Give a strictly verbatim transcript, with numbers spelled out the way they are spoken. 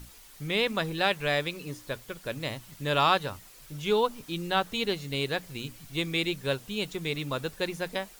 में महिला driving instructor कन्नै नराज आं जे ओह् इन्ना धीरज नेईं रखदी जे मेरी गलतियें च मेरी मदद करी सकै।